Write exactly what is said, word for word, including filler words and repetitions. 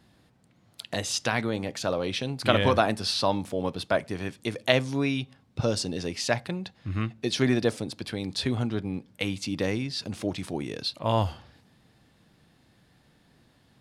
a staggering acceleration. To kind yeah. of put that into some form of perspective, if if every person is a second, mm-hmm. it's really the difference between two hundred eighty days and forty-four years. Oh.